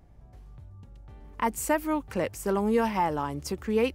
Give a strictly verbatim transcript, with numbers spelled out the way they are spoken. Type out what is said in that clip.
Add several clips along your hairline to create